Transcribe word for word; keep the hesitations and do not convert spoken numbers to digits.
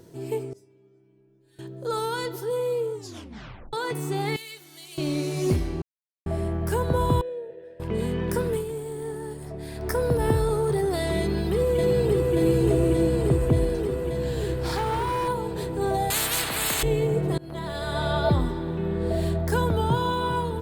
Lord, please, Lord, save me. Come on, come here, come out and let me oh, let me now. Come on.